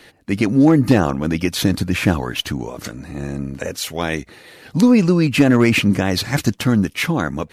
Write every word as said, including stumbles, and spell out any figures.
They get worn down when they get sent to the showers too often, and that's why Louie Louie generation guys have to turn the charm up